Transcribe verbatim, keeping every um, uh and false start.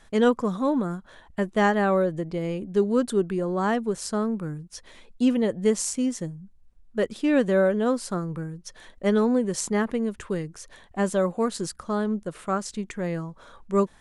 In Oklahoma, at that hour of the day, the woods would be alive with songbirds, even at this season. But here there are no songbirds, and only the snapping of twigs, as our horses climbed the frosty trail, broke